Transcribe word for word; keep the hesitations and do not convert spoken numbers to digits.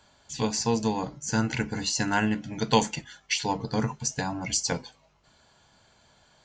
Правительство создало центры профессиональной подготовки, число которых постоянно растет.